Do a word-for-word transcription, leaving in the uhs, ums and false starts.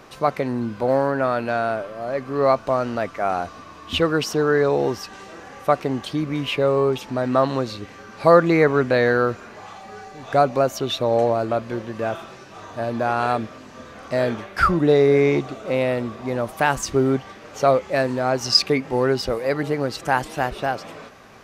fucking born on, uh, I grew up on like uh, sugar cereals, fucking T V shows. My mom was hardly ever there. God bless her soul. I loved her to death. And, um, and Kool-Aid and, you know, fast food. So, and I was a skateboarder, so everything was fast, fast, fast.